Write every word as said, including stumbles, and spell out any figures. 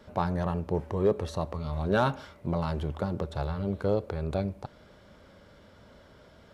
Pangeran Purboyo beserta pengawalnya melanjutkan perjalanan ke Benteng